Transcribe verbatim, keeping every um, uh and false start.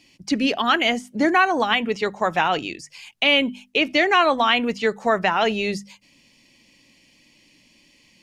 to be honest, they're not aligned with your core values. And if they're not aligned with your core values,